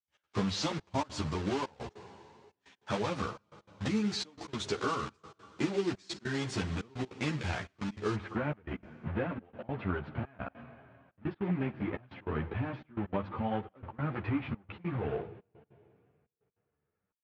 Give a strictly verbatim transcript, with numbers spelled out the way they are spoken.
from some parts of the world. However, being so close to Earth, it will experience a notable impact from the Earth's gravity that will alter its path. This will make the asteroid pass through what's called a gravitational keyhole.